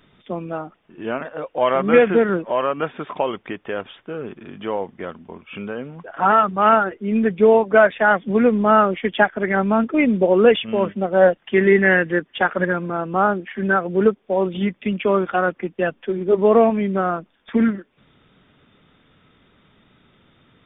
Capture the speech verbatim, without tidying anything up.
Sonda. Ya'ni orada siz orada siz qolib ketyapsiz-da, javobgar bo'lib, shundaymi? Ha, men endi javobgar shaxs bo'lib, men o'sha chaqirganman-ku, endi bolalar ish bor shunaqa kelinglar deb chaqirganman. Men shunaqa bo'lib, hozir yettinchi oyga qarab ketyapti. Uyga bora olmayman. Pul